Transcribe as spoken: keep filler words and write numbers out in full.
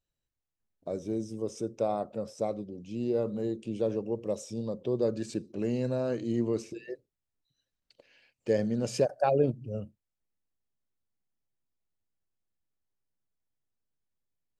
Às vezes você está cansado do dia, meio que já jogou para cima toda a disciplina e você termina se acalentando.